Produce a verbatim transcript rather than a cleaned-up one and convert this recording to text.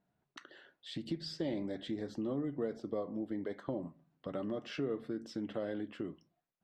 She keeps saying that she has no regrets about moving back home, but I'm not sure if it's entirely true.